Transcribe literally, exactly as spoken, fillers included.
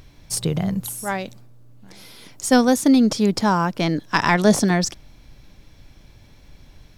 students. Right. right. So listening to you talk, and our listeners